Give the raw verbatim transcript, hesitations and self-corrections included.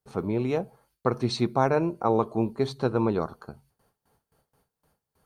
família participaren en la conquesta de Mallorca.